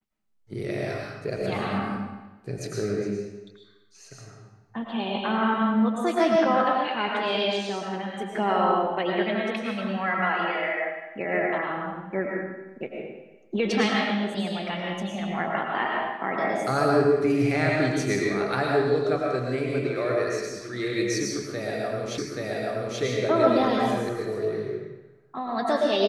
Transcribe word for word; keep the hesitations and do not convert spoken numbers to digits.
Yeah, definitely. Yeah. That's crazy. So. Okay, um, looks like I got a package, so I'm gonna have to go, but you're gonna have to tell me more about your your um your your, your time at the museum. Like I need to hear more about that artist. I would be happy to. I will look up the name of the artist who created Superfan. I'll no fan. I'll no shame. I didn't find it for you. Oh, it's okay.